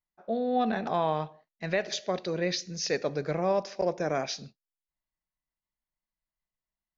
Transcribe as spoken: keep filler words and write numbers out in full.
oan en ôf en wettersporttoeristen sitte op de grôtfolle terrassen.